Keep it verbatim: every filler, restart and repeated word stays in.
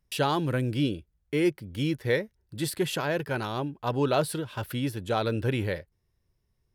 شام رنگیں ایک گیت ہے جس کے شاعر کا نام ابوالاسر حفیظ جالندھری ہے۔